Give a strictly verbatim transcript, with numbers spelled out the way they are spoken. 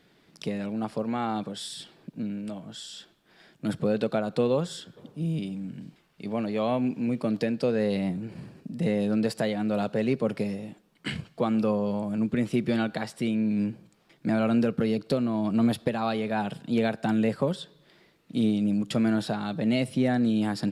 que de alguna forma pues, nos, nos puede tocar a todos y, y bueno, yo muy contento de, de dónde está llegando la peli porque cuando en un principio en el casting me hablaron del proyecto no, no me esperaba llegar, llegar tan lejos y ni mucho menos a Venecia ni a San